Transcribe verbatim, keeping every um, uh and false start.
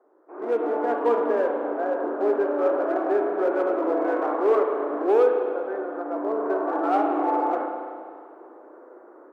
E o que acontece, né? Depois desse, desse programa do governador, hoje também nós acabamos de terminar